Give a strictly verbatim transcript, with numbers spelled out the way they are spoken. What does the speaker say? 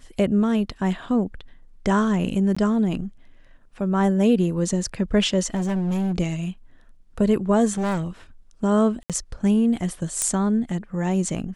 it might, I hoped, die in the dawning, for my lady was as capricious as a May day. But it was love, love as plain as the sun at rising.